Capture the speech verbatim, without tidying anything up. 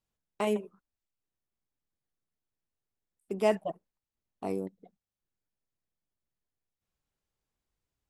ايوه بجد. ايوه